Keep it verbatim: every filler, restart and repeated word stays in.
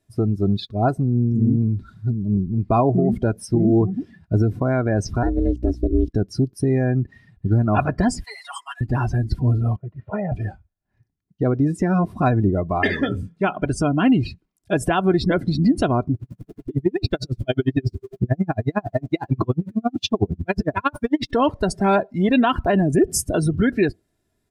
so, so ein Straßen- mhm. ein Bauhof mhm. dazu. Mhm. Also Feuerwehr ist freiwillig, das wird nicht dazu zählen. Wir gehören auch aber das wäre doch mal eine Daseinsvorsorge, die Feuerwehr. Ja, aber dieses Jahr auf freiwilliger Basis. Ja, aber das meine ich. Also da würde ich einen öffentlichen Dienst erwarten. Ich will nicht, dass das freiwillig ist. Ja, ja, ja, ja im Grunde genommen schon. Also da will ich doch, dass da jede Nacht einer sitzt, also blöd wie das